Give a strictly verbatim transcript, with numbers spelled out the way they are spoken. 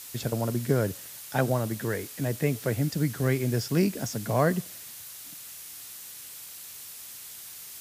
I don't want to be good. I want to be great. And I think for him to be great in this league as a guard,